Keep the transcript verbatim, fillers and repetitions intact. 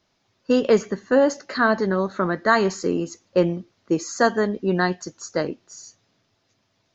He is the first cardinal from a diocese in the Southern United States.